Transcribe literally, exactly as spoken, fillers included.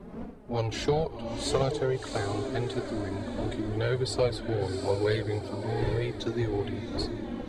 One short, solitary clown entered the ring, honking an oversized horn while waving familiarly to the audience.